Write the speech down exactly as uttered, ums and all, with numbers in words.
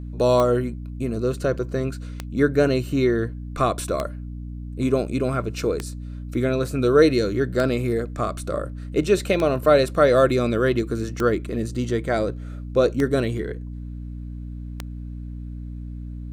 bar, you know, those type of things, you're gonna hear pop star. You don't you don't have a choice. If you're gonna listen to the radio, you're gonna hear pop star. It just came out on Friday. It's probably already on the radio because it's Drake and it's D J Khaled, but you're gonna hear it.